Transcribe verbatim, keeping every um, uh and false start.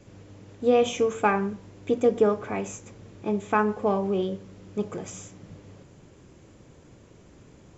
Ye Shufang Peter Gilchrist and Fang Kuo Wei Nicholas